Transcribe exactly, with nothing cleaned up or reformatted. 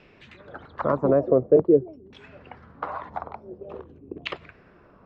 That's a nice one. Thank you.